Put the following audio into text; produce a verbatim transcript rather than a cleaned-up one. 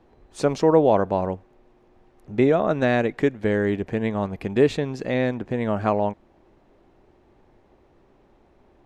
some sort of water bottle. Beyond that, it could vary depending on the conditions and depending on how long